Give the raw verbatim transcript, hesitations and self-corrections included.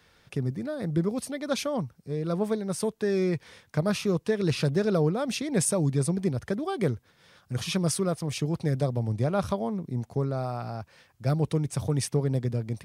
כמדינה, הם במרוץ נגד השעון. לבוא ולנסות כמה שיותר לשדר לעולם שהנה סעודיה זו מדינת כדורגל. אני חושב שהם עשו לעצמם שירות נהדר במונדיאל האחרון, עם כל ה... גם אותו ניצחון היסטורי נגד ארגנטינה.